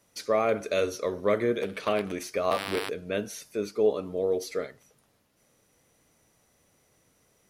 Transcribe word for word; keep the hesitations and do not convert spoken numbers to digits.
Described as a rugged and kindly Scot with immense physical and moral strength.